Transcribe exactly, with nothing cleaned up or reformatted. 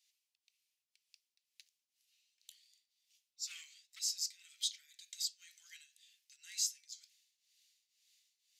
So this is kind of abstract at this point. We're gonna, the nice thing is with